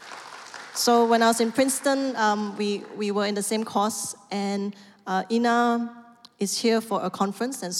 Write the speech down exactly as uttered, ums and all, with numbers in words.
So when I was in Princeton, um, we, we were in the same course, and uh, Ina is here for a conference, and